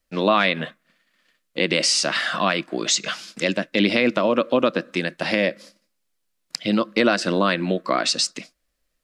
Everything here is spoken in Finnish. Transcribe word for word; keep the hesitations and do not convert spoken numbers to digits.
lain edessä aikuisia. Eli heiltä odotettiin, että he, he eläisivät sen lain mukaisesti.